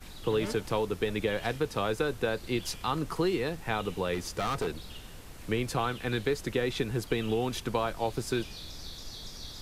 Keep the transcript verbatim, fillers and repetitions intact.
Police have told the Bendigo Advertiser that it's unclear how the blaze started. Meantime, an investigation has been launched by officers